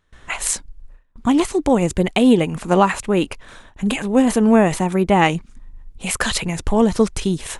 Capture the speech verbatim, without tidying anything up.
Yes. My little boy has been ailing for the last week, and gets worse and worse every day. He's cutting his poor little teeth.